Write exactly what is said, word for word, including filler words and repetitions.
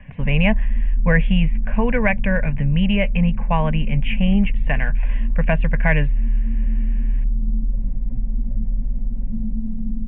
Pennsylvania, where he's co-director of the Media Inequality and Change Center. Professor Picard is